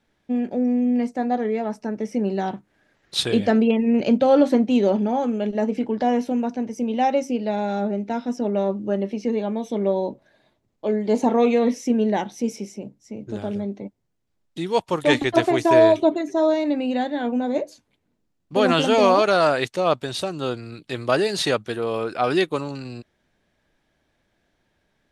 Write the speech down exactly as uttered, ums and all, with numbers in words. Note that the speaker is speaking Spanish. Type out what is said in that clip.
un, un estándar de vida bastante similar. Y Sí, también en todos los sentidos, ¿no? Las dificultades son bastante similares y las ventajas o los beneficios, digamos, o, lo, o el desarrollo es similar. Sí, sí, sí, sí, claro. totalmente. ¿Y vos por ¿Tú qué has, es que tú te has pensado, fuiste? tú has pensado en emigrar alguna vez? ¿Te lo has Bueno, yo planteado? ahora estaba pensando en, en Valencia, pero hablé con un